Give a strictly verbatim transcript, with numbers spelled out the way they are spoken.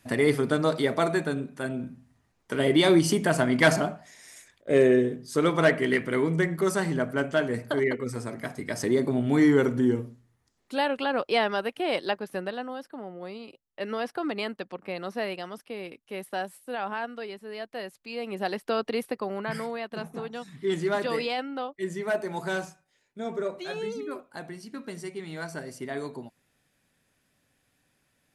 estaría disfrutando y aparte tan, tan- traería visitas a mi casa eh, solo para que le pregunten cosas y la planta les diga cosas sarcásticas. Sería como muy divertido. Claro, claro. Y además de que la cuestión de la nube es como muy, eh, no es conveniente porque, no sé, digamos que, que estás trabajando y ese día te despiden y sales todo triste con una nube atrás tuyo, Y encima te, lloviendo. encima te mojas. No, pero al Sí. principio, al principio pensé que me ibas a decir algo como